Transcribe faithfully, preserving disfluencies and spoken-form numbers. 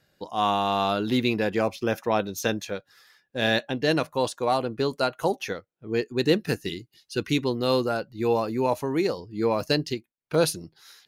are leaving their jobs left, right, and center. Uh, and then, of course, go out and build that culture with, with empathy, so people know that you are you are for real, you are an authentic person.